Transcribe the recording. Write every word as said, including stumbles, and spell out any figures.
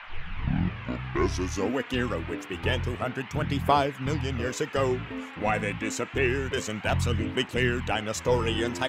Mesozoic era, which began two hundred twenty-five million years ago. Why they disappeared isn't absolutely clear. Dinosaurians